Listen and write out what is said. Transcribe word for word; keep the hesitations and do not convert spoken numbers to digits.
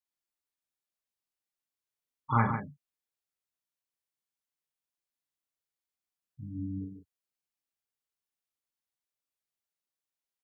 はい。うーん。